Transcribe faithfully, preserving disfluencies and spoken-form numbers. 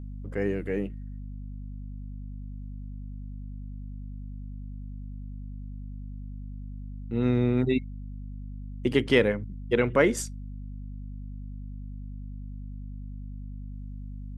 Ok, ok. Mm, ¿y, y qué quiere? ¿Quiere un país?